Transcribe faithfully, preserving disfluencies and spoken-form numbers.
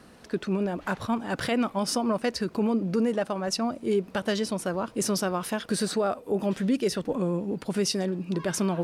que tout le monde apprenne, apprenne ensemble en fait comment donner de la formation et partager son savoir et son savoir-faire, que ce soit au grand public et surtout aux professionnels de personnes en